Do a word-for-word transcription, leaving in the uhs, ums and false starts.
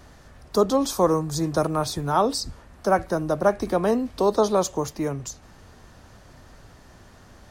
Tots els fòrums internacionals tracten de pràcticament totes les qüestions.